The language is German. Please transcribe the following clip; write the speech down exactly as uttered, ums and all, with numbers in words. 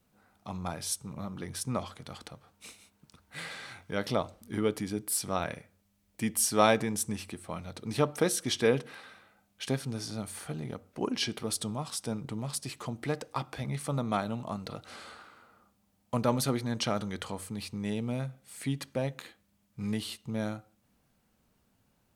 am meisten und am längsten nachgedacht habe. Ja klar, über diese zwei. Die zwei, denen es nicht gefallen hat. Und ich habe festgestellt, Steffen, das ist ein völliger Bullshit, was du machst, denn du machst dich komplett abhängig von der Meinung anderer. Und damals habe ich eine Entscheidung getroffen. Ich nehme Feedback nicht mehr